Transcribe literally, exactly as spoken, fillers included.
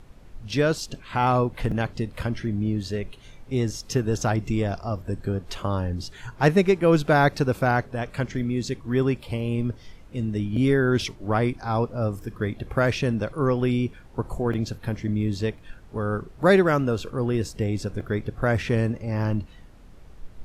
just how connected country music is to this idea of the good times. I think it goes back to the fact that country music really came in the years right out of the Great Depression. The early recordings of country music were right around those earliest days of the Great Depression, and